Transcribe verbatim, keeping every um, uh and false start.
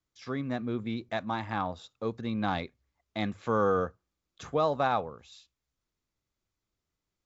stream that movie at my house opening night, and for twelve hours,